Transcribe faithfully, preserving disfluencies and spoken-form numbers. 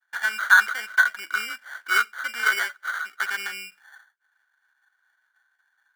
Han samtaler sagt i ene. Det er ikke fordi, at jeg... Altså, man...